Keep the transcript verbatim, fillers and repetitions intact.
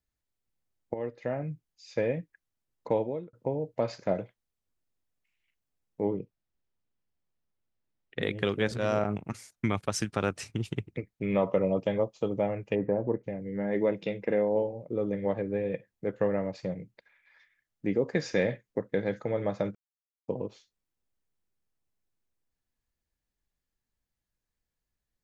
Fortran, C, COBOL o Pascal. Uy, Eh, creo que Iniciando. sea más fácil para ti. No, pero no tengo absolutamente idea porque a mí me da igual quién creó los lenguajes de, de programación. Digo que C, porque es el como el más antiguo de todos.